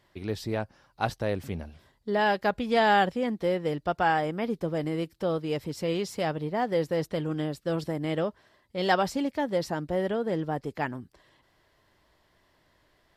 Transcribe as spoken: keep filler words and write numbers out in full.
Iglesia hasta el final. La capilla ardiente del Papa emérito Benedicto dieciséis se abrirá desde este lunes dos de enero en la Basílica de San Pedro del Vaticano.